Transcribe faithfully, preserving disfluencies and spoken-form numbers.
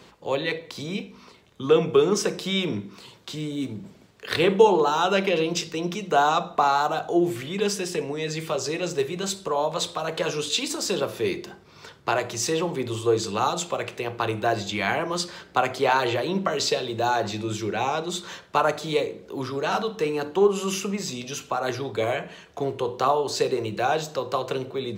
Olha que lambança, que, que rebolada que a gente tem que dar para ouvir as testemunhas e fazer as devidas provas para que a justiça seja feita. Para que sejam ouvidos os dois lados, para que tenha paridade de armas, para que haja imparcialidade dos jurados, para que o jurado tenha todos os subsídios para julgar com total serenidade, total tranquilidade.